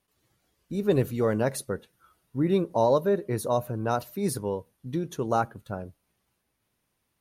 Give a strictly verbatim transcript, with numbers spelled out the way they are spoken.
Even if you are an expert, reading all of it is often not feasible due to lack of time.